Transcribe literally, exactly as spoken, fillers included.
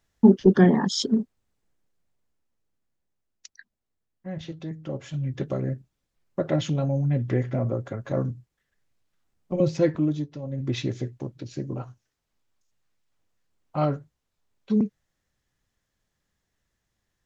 উপকারে আসে। হ্যাঁ, সেটা একটা অপশন নিতে পারে, বাট আসলে আমার মনে হয় ব্রেক নেওয়া দরকার, কারণ আমার সাইকোলজিতে অনেক বেশি এফেক্ট পড়তেছে এগুলা। আর তুমি